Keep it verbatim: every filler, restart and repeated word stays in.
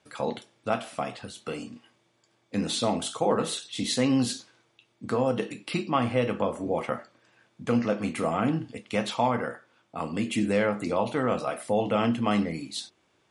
cult that fight has been. In the song's chorus, she sings, God, keep my head above water. Don't let me drown, it gets harder. I'll meet you there at the altar as I fall down to my knees.